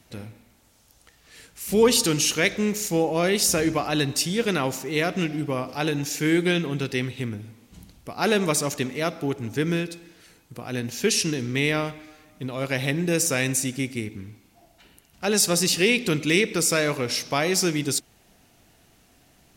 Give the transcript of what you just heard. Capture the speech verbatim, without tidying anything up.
Furcht und Schrecken vor euch sei über allen Tieren auf Erden und über allen Vögeln unter dem Himmel, über allem, was auf dem Erdboden wimmelt, über allen Fischen im Meer, in eure Hände seien sie gegeben. Alles, was sich regt und lebt, das sei eure Speise wie des